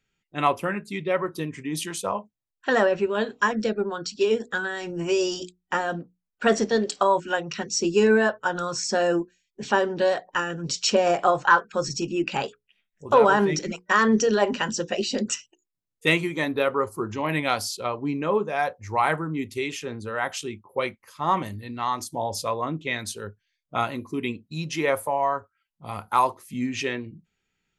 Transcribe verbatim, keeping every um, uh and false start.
And I'll turn it to you, Deborah, to introduce yourself. Hello, everyone. I'm Deborah Montague, and I'm the um, president of Lung Cancer Europe and also the founder and chair of ALK Positive U K. Well, Deborah, oh, and, an, and a lung cancer patient. Thank you again, Deborah, for joining us. Uh, we know that driver mutations are actually quite common in non-small cell lung cancer, uh, including E G F R, uh, ALK fusion,